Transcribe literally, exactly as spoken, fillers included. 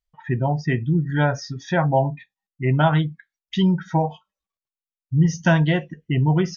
fait danser Douglas Fairbanks et Mary Pickford, Miss Tingett et Maurice